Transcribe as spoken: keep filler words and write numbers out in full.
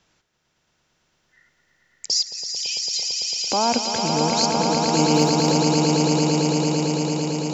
Парк юрского периода.